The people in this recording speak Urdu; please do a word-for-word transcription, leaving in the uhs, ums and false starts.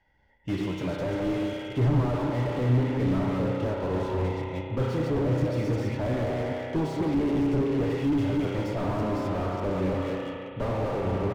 یہ سوچنا چاہیے کہ ہم آج انٹرٹینمنٹ کے نام پر کیا پروس رہے ہیں۔ بچے کو ایسی چیزیں سکھائے جائیں تو اس کے لیے اس طرح کی عجیب حرکتیں سامان استعمال کر لیں۔